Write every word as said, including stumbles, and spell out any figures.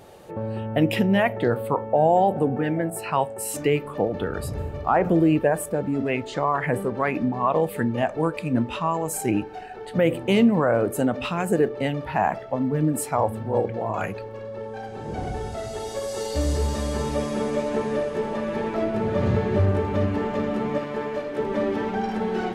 and connector for all the women's health stakeholders. I believe S W H R has the right model for networking and policy to make inroads and a positive impact on women's health worldwide.